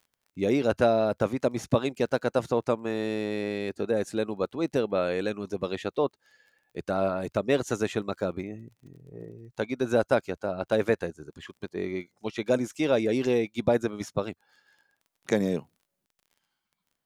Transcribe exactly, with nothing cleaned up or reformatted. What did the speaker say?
יאיר, אתה תביא את המספרים, כי אתה כתבת אותם, אתה יודע, אצלנו בטוויטר, העלינו את זה ברשתות, את, ה, את המרץ הזה של מכבי, תגיד את זה אתה, כי אתה, אתה הבאת את זה, זה פשוט, כמו שגל הזכירה, יאיר גיבה את זה במספרים. כן, יאיר.